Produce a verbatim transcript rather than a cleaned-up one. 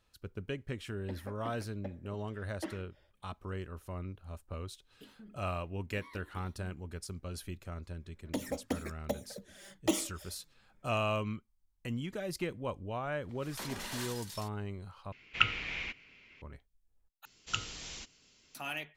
But the big picture is Verizon no longer has to operate or fund HuffPost. Uh, we'll get their content. We'll get some BuzzFeed content. It can, it can spread around its its surface. Um, and you guys get what? Why? What is the appeal of buying Huff? Iconic